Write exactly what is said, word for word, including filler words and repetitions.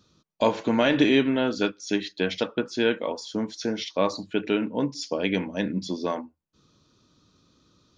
Auf Gemeindeebene setzt sich der Stadtbezirk aus fünfzehn Straßenvierteln und zwei Gemeinden zusammen.